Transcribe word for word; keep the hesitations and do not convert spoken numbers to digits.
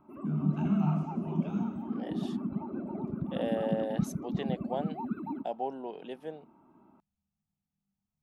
ماشي. آه سبوتينيك واحد، ابولو احداشر،